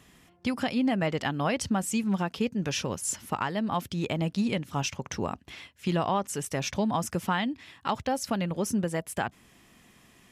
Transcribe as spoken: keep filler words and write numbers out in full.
Die Ukraine meldet erneut massiven Raketenbeschuss, vor allem auf die Energieinfrastruktur. Vielerorts ist der Strom ausgefallen, auch das von den Russen besetzte